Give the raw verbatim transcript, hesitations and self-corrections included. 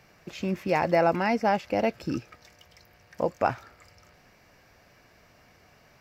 Eu tinha enfiado ela mais, acho que era aqui. Opa!